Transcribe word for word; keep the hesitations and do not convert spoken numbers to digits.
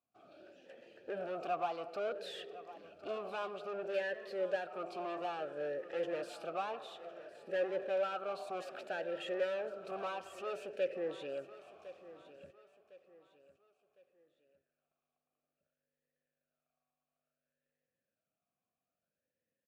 Bom trabalho a todos e vamos de imediato dar continuidade aos nossos trabalhos, dando a palavra ao senhor Secretário Regional do Mar, Ciência e Tecnologia.